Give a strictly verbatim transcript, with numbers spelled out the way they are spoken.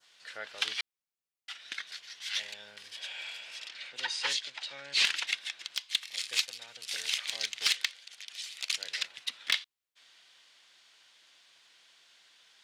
crack all these. And for the sake of time, I'll get them out of their cardboard right now.